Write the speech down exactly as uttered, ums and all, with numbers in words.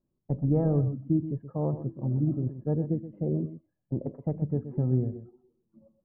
At Yale, he teaches courses on leading strategic change and executive careers.